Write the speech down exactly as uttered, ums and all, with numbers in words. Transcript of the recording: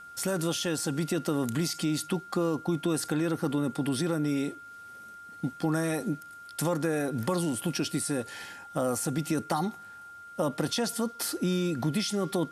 Следваше събитията в Близкия изток, които ескалираха до неподозирани, поне твърде бързо случващи се събития там. Предшестват и годишнината от